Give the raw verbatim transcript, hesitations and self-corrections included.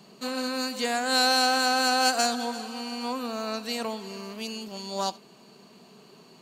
جاءهم منذر منهم